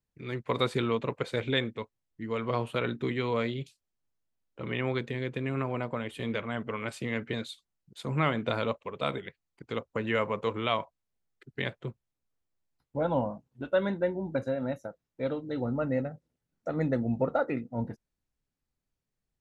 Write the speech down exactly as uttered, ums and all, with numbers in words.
No importa si el otro P C es lento, igual vas a usar el tuyo ahí. Lo mínimo que tiene que tener una buena conexión a internet, pero aún así me pienso. Eso es una ventaja de los portátiles, que te los puedes llevar para todos lados. ¿Qué opinas tú? Bueno, yo también tengo un P C de mesa, pero de igual manera también tengo un portátil, aunque